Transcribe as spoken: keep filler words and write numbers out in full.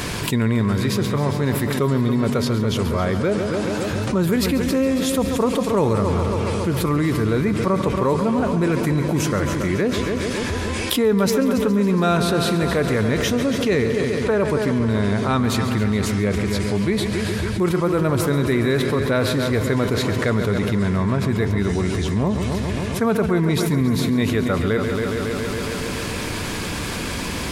Κοινωνία μαζί σας, πράγμα που είναι εφικτό με μηνύματά σας μέσω Viber. Μας βρίσκεται στο πρώτο πρόγραμμα. Πληκτρολογείτε δηλαδή πρώτο πρόγραμμα με λατινικούς χαρακτήρες και μας στέλνετε το μήνυμά σας, είναι κάτι ανέξοδο και πέρα από την άμεση επικοινωνία στη διάρκεια της εκπομπής μπορείτε πάντα να μας στέλνετε ιδέες, προτάσεις για θέματα σχετικά με το αντικείμενό μας, την τέχνη και τον πολιτισμό, θέματα που εμείς στην συνέχεια τα βλέπουμε